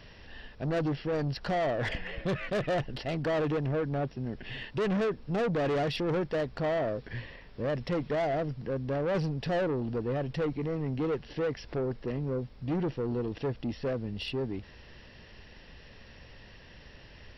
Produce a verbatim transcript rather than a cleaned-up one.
another friend's car. Thank God it didn't hurt nothing. Didn't hurt nobody. I sure hurt that car. They had to take that. That wasn't totaled, but they had to take it in and get it fixed, poor thing. A beautiful little fifty-seven Chevy.